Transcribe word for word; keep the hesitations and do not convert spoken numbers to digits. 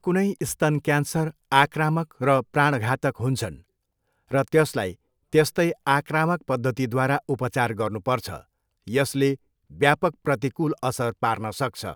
कुनै स्तन क्यान्सर आक्रामक र प्राणघातक हुन्छन् र त्यसलाई त्यस्तै आक्रामक पद्धतिद्वारा उपचार गर्नुपर्छ, यसले व्यापक प्रतिकूल असर पार्न सक्छ।